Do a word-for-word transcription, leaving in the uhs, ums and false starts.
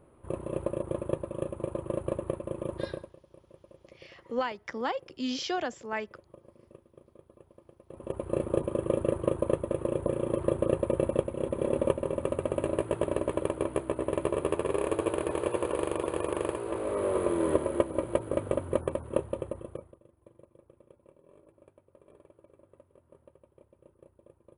Лайк, лайк и еще раз лайк.